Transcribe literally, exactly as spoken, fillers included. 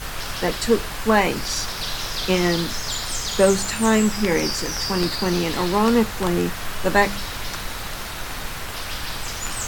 that took place in those time periods of twenty twenty. And ironically, the back